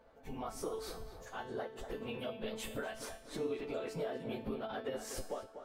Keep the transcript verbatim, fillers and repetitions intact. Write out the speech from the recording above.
muscles. I'd like to make your bench press. Sungguh itu garisnya admin pun ada spot.